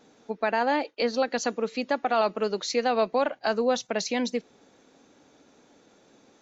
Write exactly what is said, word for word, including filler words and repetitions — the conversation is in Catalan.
Recuperada és la que s'aprofita per a la producció de vapor a dues pressions diferents.